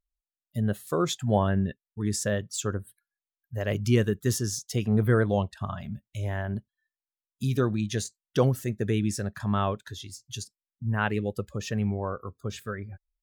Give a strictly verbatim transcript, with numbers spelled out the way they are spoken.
in the first one where you said sort of that idea that this is taking a very long time, and either we just don't think the baby's going to come out because she's just not able to push anymore or push very